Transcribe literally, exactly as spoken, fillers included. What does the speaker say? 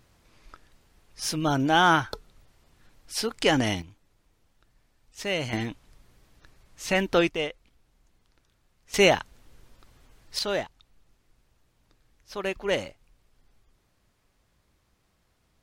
すまんな。好きやねん。せえへん。せんといて。せや。そや。それくれ。